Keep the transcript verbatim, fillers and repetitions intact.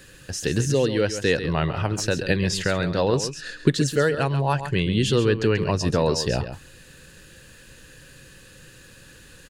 This is all U S D at the moment. I haven't said any Australian dollars, which is very unlike me. Usually we're doing Aussie dollars here.